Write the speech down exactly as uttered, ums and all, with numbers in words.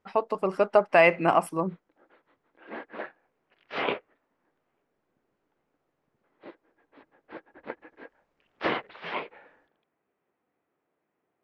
نحطه في الخطة بتاعتنا اصلا.